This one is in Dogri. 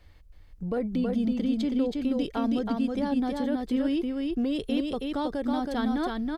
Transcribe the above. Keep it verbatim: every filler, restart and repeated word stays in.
बड्डी गिनतरी च लोकें दी आमद गी ध्याना च रखदे होई में एह् पक्का करना चाह्न्नां